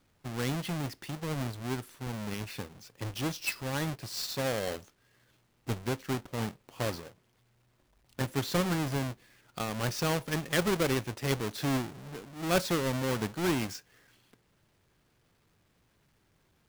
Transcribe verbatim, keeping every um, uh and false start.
arranging these people in these weird formations and just trying to solve the victory point puzzle. And for some reason, uh, myself and everybody at the table, to lesser or more degrees,